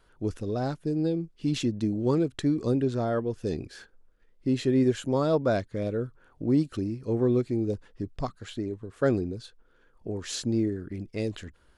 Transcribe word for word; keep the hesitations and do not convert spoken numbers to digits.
with a laugh in them, he should do one of two undesirable things. He should either smile back at her, weakly, overlooking the hypocrisy of her friendliness, or sneer in answer.